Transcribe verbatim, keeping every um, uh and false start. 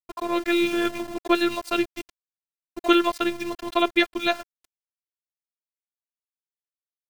كل المصاريف دي كل المصاريف دي مطلوب بيها كلها.